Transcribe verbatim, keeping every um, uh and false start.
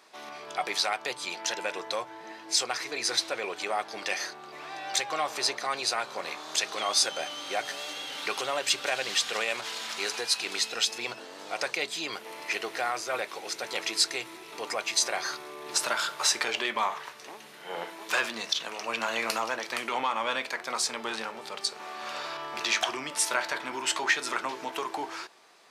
aby v zápětí předvedl to, co na chvíli zastavilo divákům dech. Překonal fyzikální zákony, překonal sebe. Jak? Dokonale připraveným strojem, jezdeckým mistrovstvím a také tím, že dokázal, jako ostatně vždycky, potlačit strach. Strach asi každý má. Vevnitř, nebo možná někdo navenek. Ten, kdo ho má navenek, tak ten asi nebude jezdit na motorce. Když budu mít strach, tak nebudu zkoušet zvrhnout motorku.